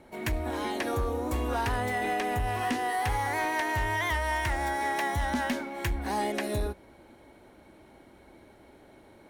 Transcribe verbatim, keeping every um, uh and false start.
I know who I am. I know.